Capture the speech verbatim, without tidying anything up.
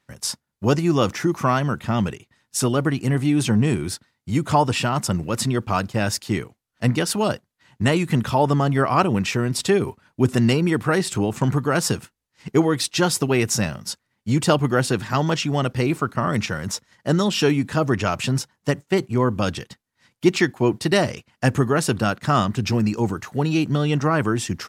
Whether you love true crime or comedy, celebrity interviews or news, you call the shots on what's in your podcast queue. And guess what? Now you can call them on your auto insurance too with the Name Your Price tool from Progressive. It works just the way it sounds. You tell Progressive how much you want to pay for car insurance, and they'll show you coverage options that fit your budget. Get your quote today at Progressive dot com to join the over twenty-eight million drivers who trust